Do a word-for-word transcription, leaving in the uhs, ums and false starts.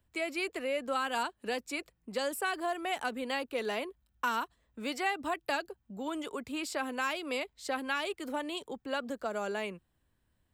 त्यजित रे द्वारा रचित जलसाघरमे अभिनय कयलनि आ विजय भट्टक गूंज उठी शहनाईमे शहनाईक ध्वनि उपलब्ध करौलनि।